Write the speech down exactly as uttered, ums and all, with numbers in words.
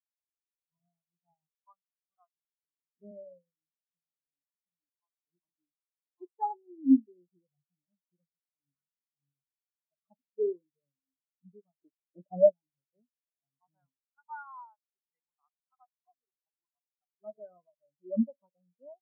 아 네가 그건 정확하게 네. 특성들이 되게 많잖아요. 그런 가족도 이제 존중하고 당연한 거고. 맞아요. 사과도 되고 나도 사과 축하해주고 맞아요, 맞아요. 그 연속 과정도